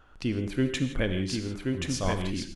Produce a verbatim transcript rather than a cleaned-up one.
even through two pennies, even through two pennies.